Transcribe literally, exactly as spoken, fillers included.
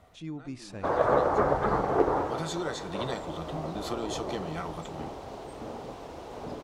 She will be safe. 私ぐらいしかできないことだと思うんで、それを一生懸命やろうかと思います。